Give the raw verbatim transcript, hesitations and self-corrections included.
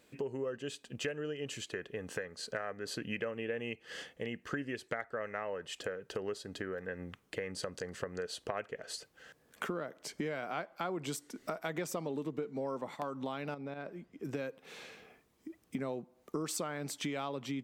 people who are just generally interested in things. Um, this you don't need any any previous background knowledge to to listen to and then gain something from this podcast. Correct. Yeah, I, I would just, I guess I'm a little bit more of a hard line on that, that, you know, earth science, geology,